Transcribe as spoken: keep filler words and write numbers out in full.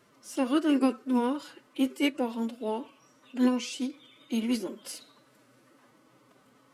Sa redingote noire était par endroits blanchie et luisante.